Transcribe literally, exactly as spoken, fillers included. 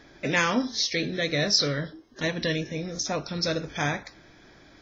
And now, straightened, I guess, or I haven't done anything. That's how it comes out of the pack.